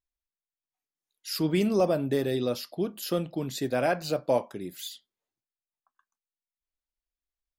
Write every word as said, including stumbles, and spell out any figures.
Sovint la bandera i l'escut són considerats apòcrifs.